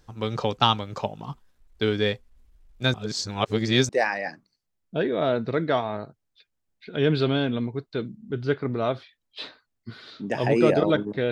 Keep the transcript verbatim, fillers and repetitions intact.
門口大門口嘛，對不對？那اسمه يعني ايوه ترجع ايام زمان لما كنت بتذاكر بالعافيه ده حقيقة.